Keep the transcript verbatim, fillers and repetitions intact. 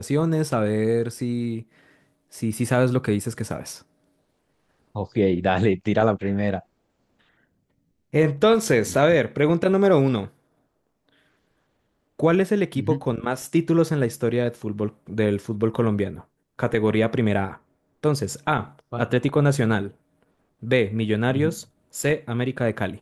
a ver si, si, si sabes lo que dices que sabes. Ok, dale, tira la primera. Entonces, a ver, pregunta número uno. ¿Cuál es el equipo Ujú. con más títulos en la historia del fútbol, del fútbol colombiano? Categoría primera A. Entonces, A, ¿Cuál? Atlético Nacional. B, Ujú. Millonarios. C, América de Cali.